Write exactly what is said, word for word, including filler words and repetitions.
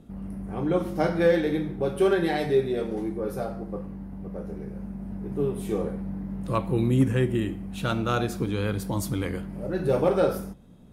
हम लोग थक गए, लेकिन बच्चों ने न्याय दे दिया मूवी को, ऐसा आपको पता चलेगा, ये तो श्योर है। तो आपको उम्मीद है कि शानदार इसको जो है रिस्पॉन्स मिलेगा? अरे जबरदस्त।